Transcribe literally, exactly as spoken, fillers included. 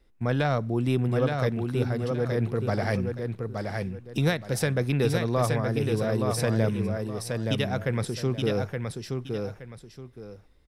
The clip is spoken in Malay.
malah boleh menyebabkan boleh menyebabkan perbalahan dan perbalahan. Ingat pesan baginda sallallahu alaihi wasallam, tidak akan masuk syurga, tidak akan masuk syurga.